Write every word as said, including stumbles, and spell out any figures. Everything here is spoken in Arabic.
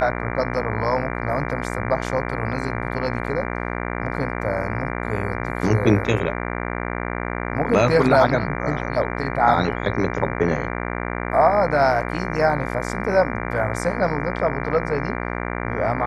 لا قدر الله، ممكن لو انت مش سباح شاطر ونزل البطولة دي كده ممكن انت ممكن يوديك ممكن في تغلق. ممكن والله كل تغلق، حاجة ممكن تغلق ب- وتتعب. يعني بحكمة ربنا يعني. اه ده اكيد يعني، فاصل انت ده بس احنا لما بنطلع بطولات زي دي بيبقى